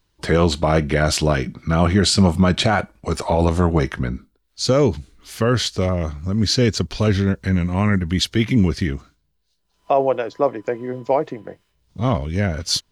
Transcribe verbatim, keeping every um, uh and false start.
Tales by Gaslight. Now here's some of my chat with Oliver Wakeman. So, first, uh, let me say it's a pleasure and an honor to be speaking with you. Oh, well, no, it's lovely. Thank you for inviting me. Oh, yeah, it's